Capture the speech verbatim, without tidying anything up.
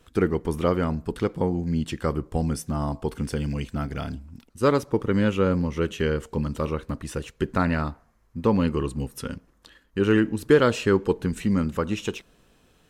którego pozdrawiam, podklepał mi ciekawy pomysł na podkręcenie moich nagrań. Zaraz po premierze możecie w komentarzach napisać pytania do mojego rozmówcy. Jeżeli uzbiera się pod tym filmem dwadzieścia